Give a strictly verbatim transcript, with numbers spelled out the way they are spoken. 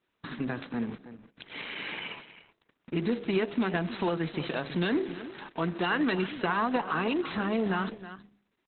das an. Ihr dürft sie jetzt mal ganz vorsichtig öffnen und dann, wenn ich sage, ein Teil nach